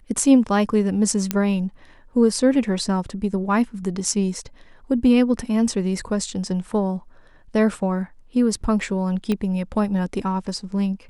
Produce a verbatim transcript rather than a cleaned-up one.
It seemed likely that Missus Vrain, who asserted herself to be the wife of the deceased, would be able to answer these questions in full. Therefore, he was punctual in keeping the appointment at the office of Link.